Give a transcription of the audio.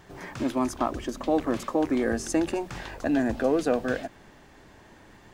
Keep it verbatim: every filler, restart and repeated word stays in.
There's one spot which is cold, where it's cold, the air is sinking, and then it goes over.